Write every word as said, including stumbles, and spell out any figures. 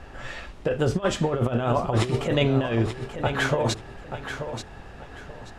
But there's much more of an awakening now across, across, across.